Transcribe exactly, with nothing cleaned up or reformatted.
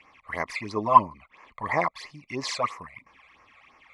Perhaps he is alone. Perhaps he is suffering.